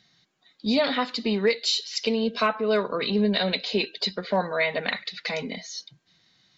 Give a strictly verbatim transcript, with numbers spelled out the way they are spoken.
You don't have to be rich, skinny, popular, or even own a cape to perform a random act of kindness.